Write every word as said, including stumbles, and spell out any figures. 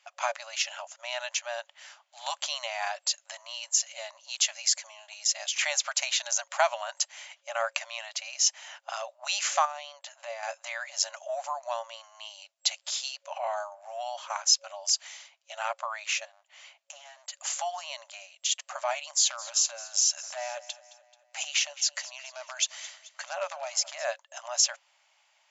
population health management, looking at the needs in each of these communities as transportation isn't prevalent in our communities. Uh, we find that there is an overwhelming need to keep our rural hospitals in operation and fully engaged, providing services that patients, community members could not otherwise get unless they're